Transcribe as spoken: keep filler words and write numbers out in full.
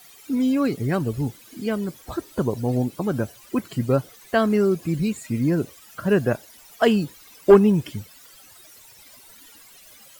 ꯃꯤꯑꯣꯏ ꯑꯌꯥꯝꯕꯕꯨ ꯌꯥꯝꯅ ꯐꯠꯇꯕ ꯃꯑꯣꯡ ꯑꯃꯗ ꯎꯠꯈꯤꯕ ꯇꯥꯃꯤꯜ ꯇꯤ ꯚꯤ ꯁꯤꯔꯤꯌꯦꯜ ꯈꯔꯗ ꯑꯩ ꯑꯣꯅꯤꯡꯈꯤ꯫